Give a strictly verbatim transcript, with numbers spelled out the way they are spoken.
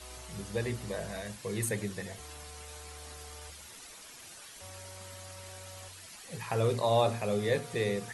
بالنسبه لي بتبقى كويسه جدا يعني. الحلويات اه الحلويات